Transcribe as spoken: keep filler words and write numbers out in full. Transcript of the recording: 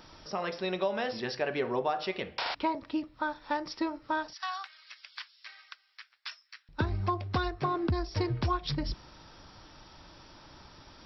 Sound like Selena Gomez? You just gotta be a robot chicken. Can't keep my hands to myself. I hope my mom doesn't watch this.